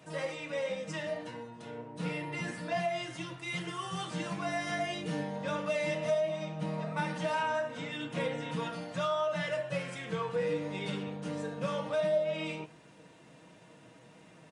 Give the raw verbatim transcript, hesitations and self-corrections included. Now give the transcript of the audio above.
Stay waiting. In this maze you can lose your way. Your way, it might drive you crazy, but don't let it face you. No way, so no way.